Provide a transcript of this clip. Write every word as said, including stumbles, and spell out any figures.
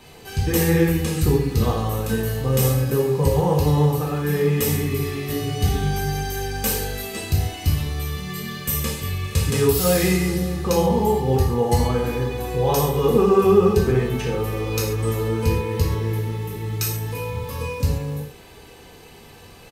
Đêm xuống lại mà đâu có hay, chiều nay có một loài hoa vỡ bên trời.